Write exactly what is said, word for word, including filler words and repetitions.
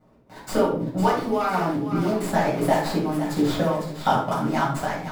So what you are on the inside is actually going to show up on the outside.